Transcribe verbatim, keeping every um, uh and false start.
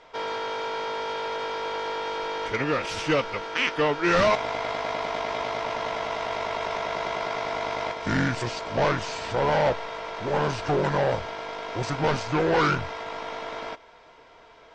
Can we shut the f*** up here? Jesus Christ, shut up! What is going on? What's you guys doing?